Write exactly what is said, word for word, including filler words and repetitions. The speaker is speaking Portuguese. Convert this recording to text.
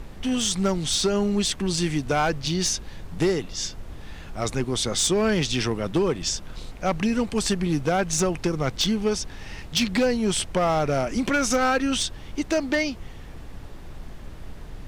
não são exclusividades deles. As negociações de jogadores abriram possibilidades alternativas de ganhos para empresários e também